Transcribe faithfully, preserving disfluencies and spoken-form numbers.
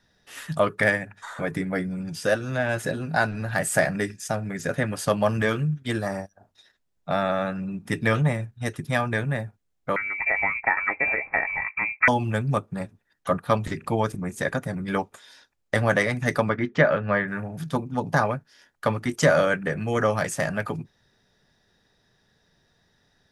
Ok, vậy thì mình sẽ sẽ ăn hải sản đi, xong mình sẽ thêm một số món nướng như là ờ, thịt nướng này, hay thịt heo nướng này, rồi tôm nướng mực này. Còn không thì cua thì mình sẽ có thể mình luộc. Em ngoài đấy anh thấy có mấy cái chợ ngoài Vũng Vũng Tàu ấy, có một cái chợ để mua đồ hải sản nó cũng